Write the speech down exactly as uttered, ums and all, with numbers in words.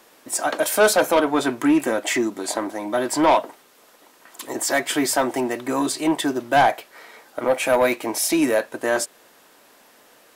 It's, at first I thought it was a breather tube or something, but it's not. It's actually something that goes into the back. I'm not sure why you can see that, but there's